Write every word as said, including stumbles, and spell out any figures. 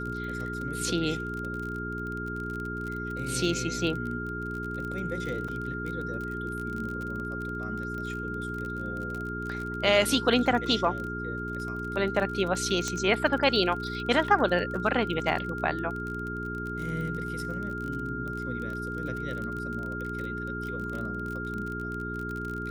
Esattamente Sì. Sì, sì, sì. Ehm, e poi invece di Black Mirror ti era piaciuto il film, quello che hanno fatto Bandersnatch, quello super Eh, sì, quello super interattivo. scelte, esatto. Quello interattivo, sì, sì, sì, è stato carino. In realtà vorrei, vorrei rivederlo quello. Eh, perché secondo me è un attimo diverso, poi alla fine era una cosa nuova perché era interattivo, ancora non avevano fatto nulla.